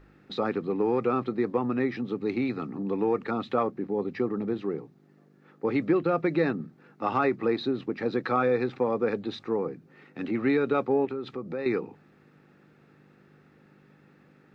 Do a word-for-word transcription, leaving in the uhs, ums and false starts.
the sight of the Lord after the abominations of the heathen, whom the Lord cast out before the children of Israel. For he built up again the high places which Hezekiah his father had destroyed, and he reared up altars for Baal,